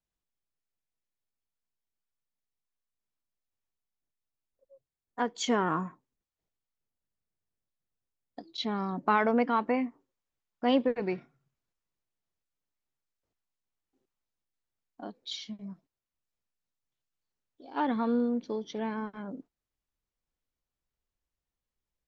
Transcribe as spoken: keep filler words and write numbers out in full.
अच्छा। अच्छा, पहाड़ों में कहाँ पे? कहीं पे भी? अच्छा। यार हम सोच रहे हैं।